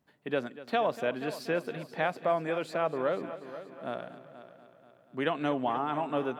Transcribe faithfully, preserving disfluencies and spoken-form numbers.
It doesn't tell us that. It just says that he passed by on the other side of the road. Uh, we don't know why. I don't know that